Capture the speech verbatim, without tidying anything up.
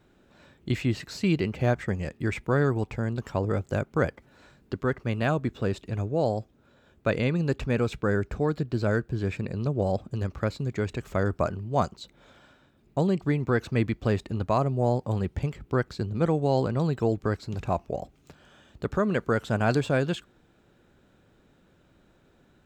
If you succeed in capturing it, your sprayer will turn the color of that brick. The brick may now be placed in a wall by aiming the tomato sprayer toward the desired position in the wall and then pressing the joystick fire button once. Only green bricks may be placed in the bottom wall, only pink bricks in the middle wall, and only gold bricks in the top wall. The permanent bricks on either side of the